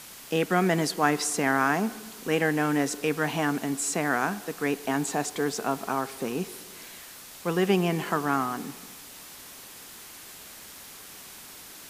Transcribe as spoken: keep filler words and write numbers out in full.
Abram and his wife Sarai, later known as Abraham and Sarah, the great ancestors of our faith, were living in Haran.